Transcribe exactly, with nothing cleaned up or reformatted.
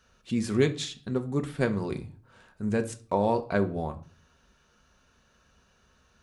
He's rich and of good family, and that's all I want.